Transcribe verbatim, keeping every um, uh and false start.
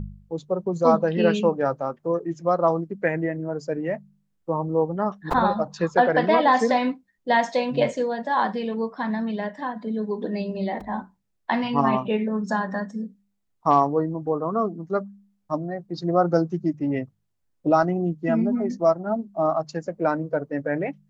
उस पर कुछ ज्यादा ही ओके। रश हो गया था। तो इस बार राहुल की पहली एनिवर्सरी है, तो हम लोग ना मतलब हाँ, अच्छे से और पता करेंगे है और लास्ट सिर्फ। टाइम लास्ट टाइम कैसे हुआ था, आधे लोगों को खाना मिला था, आधे लोगों को नहीं मिला था। हाँ अनइनवाइटेड लोग ज्यादा थे। हाँ, वही मैं बोल रहा हूँ ना, मतलब हमने पिछली बार गलती की थी ये, प्लानिंग नहीं किया हमने, तो इस हम्म। बार ना हम अ, अच्छे से प्लानिंग करते हैं पहले।